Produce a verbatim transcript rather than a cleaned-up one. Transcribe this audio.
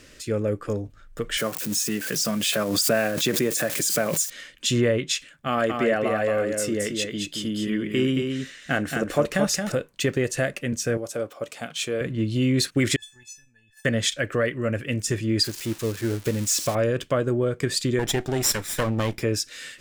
to your local bookshop and see if it's on shelves there. Ghibliotheque is spelt G H I B L I O T H E Q U E. And for and the podcast, for the podcast, put Ghibliotheque into whatever podcatcher you use. We've just recently finished a great run of interviews with people who have been inspired by the work of Studio Ghibli, so filmmakers,